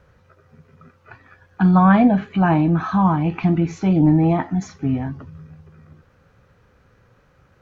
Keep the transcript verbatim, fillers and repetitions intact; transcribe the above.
A line of flame high can be seen in the atmosphere.